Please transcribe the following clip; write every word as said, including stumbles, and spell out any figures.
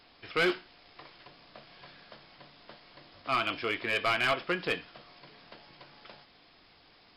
You're through. And I'm sure you can hear by now it's printing.